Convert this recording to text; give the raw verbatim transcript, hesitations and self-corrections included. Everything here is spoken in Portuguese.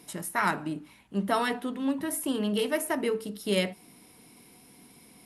sabe? Então é tudo muito assim, ninguém vai saber o que que é